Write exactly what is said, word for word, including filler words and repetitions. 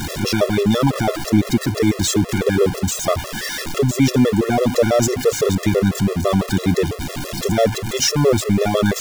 продължаваме. Няма как политиката и да се определя от това. Тук виждаме голямата разлика в разбирането на двамата лидери. Това е типично разминаване в